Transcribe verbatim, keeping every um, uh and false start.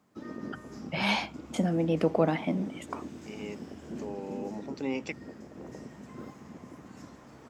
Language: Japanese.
えー、ちなみにどこら辺ですか？えーっと、もう本当に結